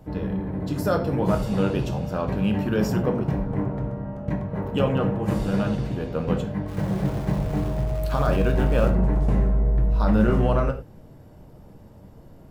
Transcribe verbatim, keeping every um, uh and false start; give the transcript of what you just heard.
네, 직사각형과 같은 넓이의 정사각형이 필요했을 겁니다. 영역 보조 변환이 필요했던 거죠. 하나 예를 들면 하늘을 원하는